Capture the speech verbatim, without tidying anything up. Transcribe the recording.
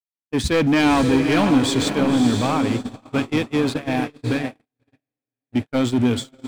They said now the illness is still in your body, but it is at bay because of this